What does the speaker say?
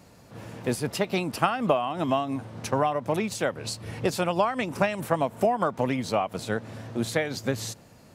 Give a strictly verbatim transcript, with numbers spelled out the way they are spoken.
is a ticking time bomb among Toronto Police Service. It's an alarming claim from a former police officer who says this